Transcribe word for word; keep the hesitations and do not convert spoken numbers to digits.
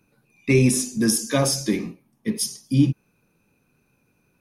Tastes disgusting. It's eaten.